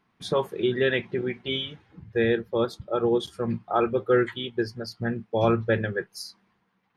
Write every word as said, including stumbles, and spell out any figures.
Of alien activity there first arose from Albuquerque businessman Paul Bennewitz.